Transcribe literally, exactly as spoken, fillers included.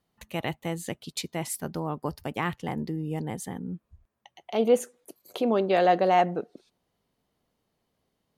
keretezze kicsit ezt a dolgot, vagy átlendüljön ezen. Egyrészt kimondja legalább